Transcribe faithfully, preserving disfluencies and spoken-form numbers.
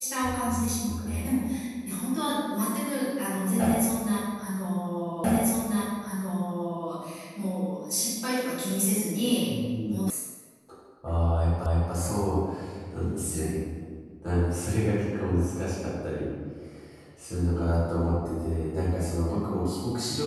したを感じてしまって、うん。いや、ほんとは全く、あの、全はい。然そんな、あの、全然そんな、あの、もう失敗とか気にせずに、もうああ、やっぱやっぱそうなんですよね。なんかそれが結構難しかったりするのかなと思ってて、なんかその僕も帰国子女